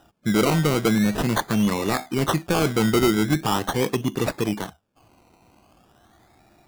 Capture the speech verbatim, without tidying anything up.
Durante la dominazione spagnola la città ebbe un periodo di pace e di prosperità.